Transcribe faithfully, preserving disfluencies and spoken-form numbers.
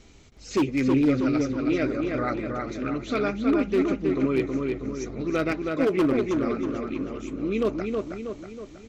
Sí, bienvenidos a la sintonía de Radio Internacional Uppsala, noventa y ocho punto nueve, modulada, como bien lo mencionaba, minutos, minutos, minutos.